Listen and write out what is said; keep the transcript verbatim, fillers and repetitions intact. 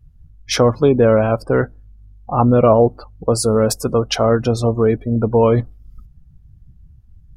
Shortly thereafter, Amirault was arrested on charges of raping the boy.